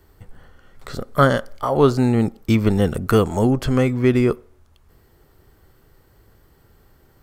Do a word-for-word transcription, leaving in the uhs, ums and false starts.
Cause I I wasn't even, even in a good mood to make video.